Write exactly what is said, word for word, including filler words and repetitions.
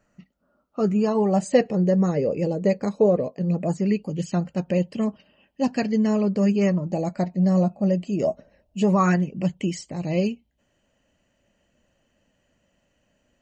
Hodiaŭ la sepan de majo je la deka horo en la Baziliko de Sankta Petro, la kardinalo dojeno de la kardinala kolegio Giovanni Battista Rei